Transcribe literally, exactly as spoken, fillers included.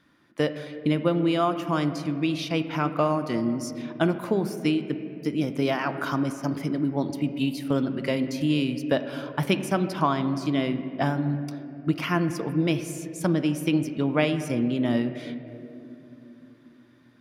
That, you know, when we are trying to reshape our gardens, and of course the, the, the you know the outcome is something that we want to be beautiful and that we're going to use, but I think sometimes, you know, um, we can sort of miss some of these things that you're raising, you know,